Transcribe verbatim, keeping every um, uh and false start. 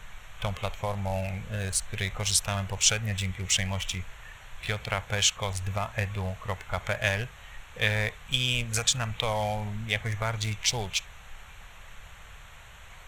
tą platformą, z której korzystałem poprzednio, dzięki uprzejmości Piotra Peszko z dwa edu kropka pe el i zaczynam to jakoś bardziej czuć.